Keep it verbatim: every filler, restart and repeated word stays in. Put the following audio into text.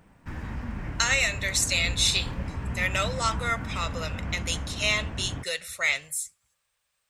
I understand sheep. They're no longer a problem and they can be good friends.